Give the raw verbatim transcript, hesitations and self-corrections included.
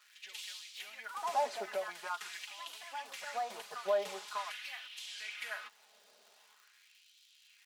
Joe Kelly Junior Thanks for coming down to the for playing with cars. Take care.